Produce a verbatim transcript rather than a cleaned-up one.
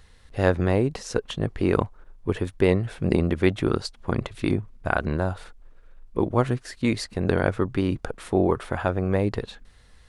To have made such an appeal would have been, from the individualist point of view, bad enough. But what excuse can there ever be put forward for having made it?